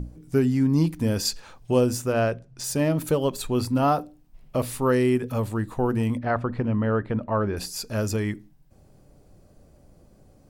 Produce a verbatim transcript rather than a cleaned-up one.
The uniqueness was that Sam Phillips was not afraid of recording African American artists as a